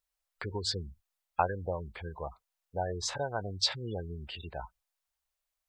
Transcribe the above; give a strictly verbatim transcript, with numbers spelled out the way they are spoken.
그곳은 아름다운 별과 나의 사랑하는 참이 열린 길이다.